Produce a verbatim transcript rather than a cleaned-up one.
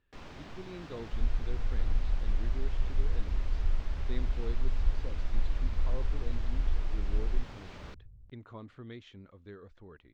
Equally indulgent to their friends and rigorous to their enemies, they employed with success these two powerful engines of reward and punishment in confirmation of their authority.